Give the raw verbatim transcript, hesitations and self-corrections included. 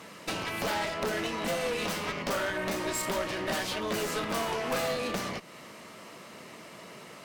Flag burning day, burning the scourge of nationalism away.